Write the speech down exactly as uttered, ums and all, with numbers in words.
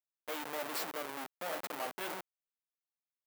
Amen. This is going to move on to my business.